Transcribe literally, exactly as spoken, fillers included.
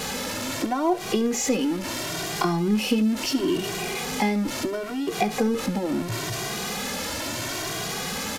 Lord Yêu-seng, Ang Hin-kee, and Marie Ethel Boone.